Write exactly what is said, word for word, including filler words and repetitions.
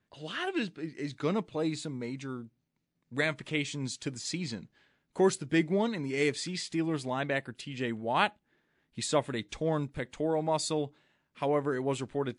a lot of it is, is going to play some major ramifications to the season. Of course, the big one in the A F C, Steelers linebacker T J Watt. He suffered a torn pectoral muscle. However, it was reported